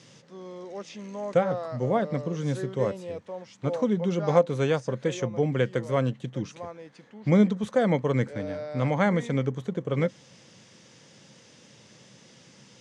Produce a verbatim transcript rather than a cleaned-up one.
Так, бувають напружені ситуації. Надходить дуже багато заяв про те, що бомблять так звані тітушки. Ми не допускаємо проникнення, намагаємося не допустити проникнення.